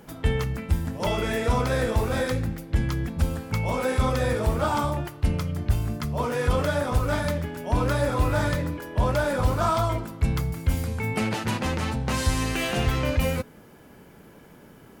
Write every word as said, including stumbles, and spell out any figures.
Ole, ole, ole. Ole, ole, olao. Ole, ole, ole. Ole, ole, ole, olao.